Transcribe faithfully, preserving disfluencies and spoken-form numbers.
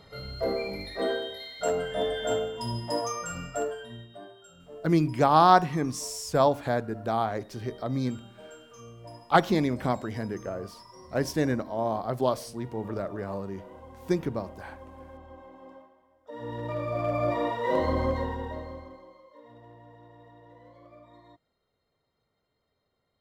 I mean, God himself had to die to hit, I mean, I can't even comprehend it, guys. I stand in awe. I've lost sleep over that reality. Think about that.